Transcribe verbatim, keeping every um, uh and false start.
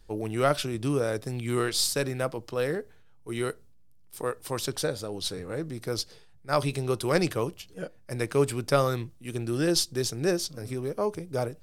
But when you actually do that, I think you're setting up a player or you're for, for success, I would say, right? Because now he can go to any coach, yeah. and the coach would tell him, you can do this, this, and this, and he'll be like, okay, got it.